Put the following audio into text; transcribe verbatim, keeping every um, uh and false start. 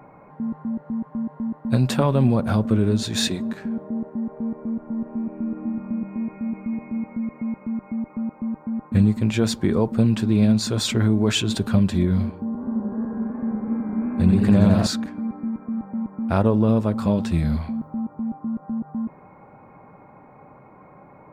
and tell them what help it is you seek. And you can just be open to the ancestor who wishes to come to you. And you can ask, out of love I call to you.